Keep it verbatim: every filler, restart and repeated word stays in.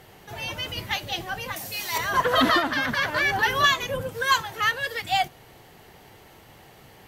พี่ไม่มีใครเก่งเท่าพี่ทัชชี่แล้วไม่ว่าในทุกๆเรื่องนะคะไม่ว่าจะเป็นเอ็น